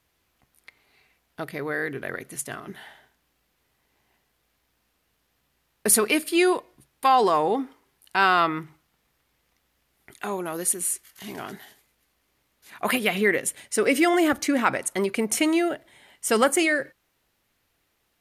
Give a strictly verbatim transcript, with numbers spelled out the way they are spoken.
Okay, where did I write this down? So if you follow, um, oh no, this is, hang on. Okay, yeah, here it is. So if you only have two habits and you continue, so let's say you're,